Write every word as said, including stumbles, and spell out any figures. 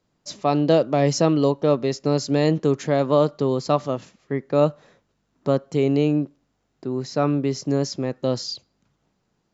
funded by some local businessmen to travel to South Africa pertaining to some business matters